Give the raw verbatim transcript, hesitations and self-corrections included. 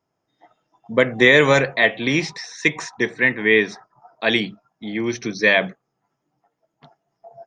But there were at least six different ways Ali used to zab.